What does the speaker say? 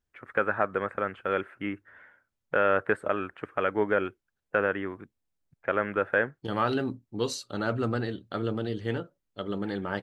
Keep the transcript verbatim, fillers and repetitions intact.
تشوف كذا حد مثلا شغال فيه، آه، تسأل، تشوف على جوجل سالري والكلام ده، فاهم؟ يا معلم بص، انا قبل ما انقل قبل ما انقل هنا قبل ما انقل معاك